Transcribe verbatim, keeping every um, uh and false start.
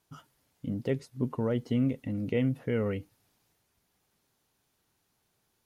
in textbook writing and game theory.